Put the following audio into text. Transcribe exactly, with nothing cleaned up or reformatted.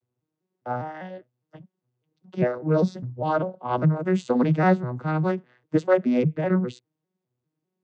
Uh, like Garrett Wilson, Waddle, Amon Ra. There's so many guys where I'm kind of like, this might be a better receiver.